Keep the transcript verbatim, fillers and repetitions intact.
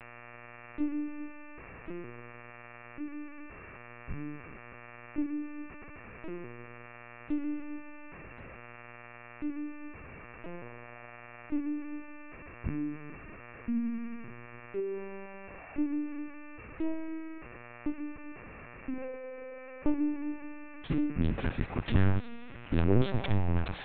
Mientras escuchas la música en una